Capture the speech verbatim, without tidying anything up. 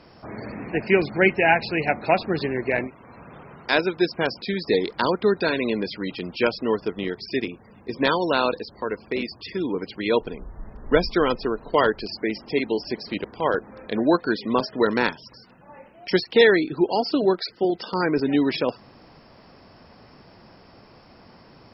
It feels great to actually have customers in here again. As of this past Tuesday, outdoor dining in this region just north of New York City is now allowed as part of phase two of its reopening. Restaurants are required to space tables six feet apart, and workers must wear masks. Tris Carey, who also works full-time as a New Rochelle